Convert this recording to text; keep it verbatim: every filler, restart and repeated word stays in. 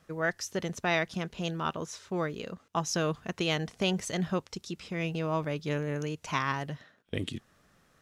works that inspire campaign models for you. Also, at the end, thanks and hope to keep hearing you all regularly, Tad. Thank you.